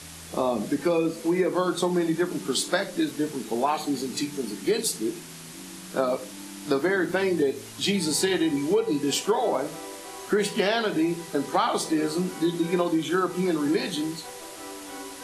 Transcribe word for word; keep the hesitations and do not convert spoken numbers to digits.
Uh, because we have heard so many different perspectives, different philosophies and teachings against it. Uh, the very thing that Jesus said that he wouldn't destroy, Christianity and Protestantism, you know, these European religions,